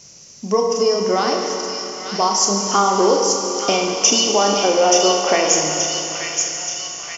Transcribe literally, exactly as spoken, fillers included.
Brookville Drive, Bah Soon Pah Road, and T one Arrival Crescent.